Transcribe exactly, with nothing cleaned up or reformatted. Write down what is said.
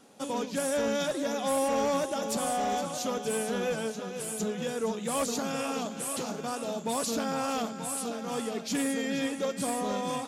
با گریه عادتم شده توی رویاشم کربلا باشم اونا یکی دوتا